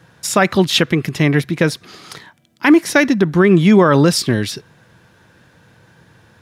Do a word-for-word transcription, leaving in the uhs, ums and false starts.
cycled shipping containers because I'm excited to bring you, our listeners,